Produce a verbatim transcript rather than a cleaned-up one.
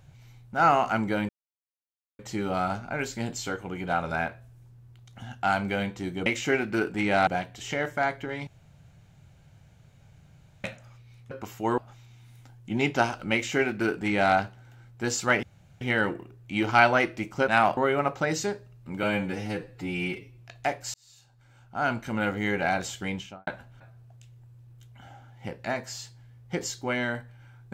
Now I'm going to, uh, I'm just going to hit circle to get out of that. I'm going to go make sure to do the uh, back to share factory. Before, you need to make sure to do the, uh, this right here, you highlight the clip out where you want to place it. I'm going to hit the X. I'm coming over here to add a screenshot. Hit X, hit square.